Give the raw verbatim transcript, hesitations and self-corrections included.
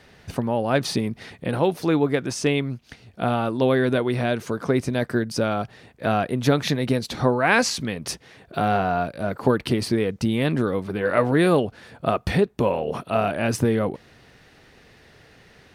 from all I've seen. And hopefully we'll get the same uh, lawyer that we had for Clayton Echard's uh, uh, injunction against harassment uh, uh, court case. So they had Deandra over there, a real uh, pit bull, uh, as they... Uh,